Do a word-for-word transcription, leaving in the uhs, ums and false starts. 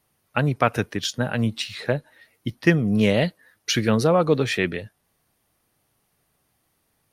ani patetyczne, ani ciche, i tym „nie” przywiązała go do siebie.